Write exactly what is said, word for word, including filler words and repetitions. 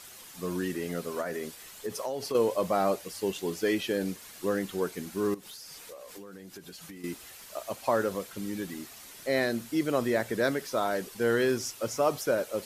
the reading or the writing. It's also about the socialization, learning to work in groups, uh, learning to just be a part of a community. And even on the academic side, there is a subset of